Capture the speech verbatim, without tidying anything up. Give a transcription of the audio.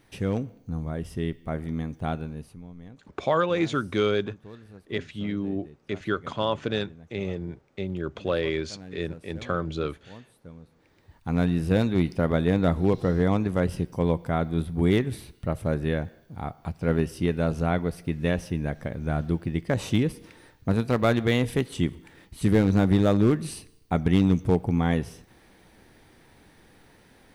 chão, não vai ser pavimentada nesse momento. Parlays are good if you if you're confident in in your plays in in terms of analisando e trabalhando a rua para ver onde vai ser colocado os bueiros para fazer a, a, a travessia das águas que descem da, da Duque de Caxias, mas é um trabalho bem efetivo. Estivemos na Vila Lourdes, abrindo um pouco mais